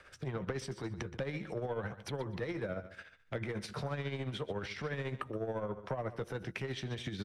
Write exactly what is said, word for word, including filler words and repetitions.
you know, basically debate or throw data against claims or shrink or product authentication issues,